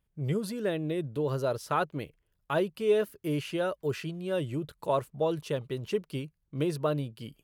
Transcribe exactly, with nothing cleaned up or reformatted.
New Zealand ने दो हजार सात में IKF Asia Oceania youth korfball championship की मेज़बानी की।